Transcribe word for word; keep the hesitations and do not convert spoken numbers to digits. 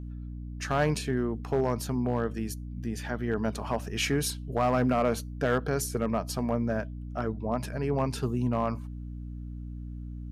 trying to pull on some more of these these heavier mental health issues. While I'm not a therapist and I'm not someone that I want anyone to lean on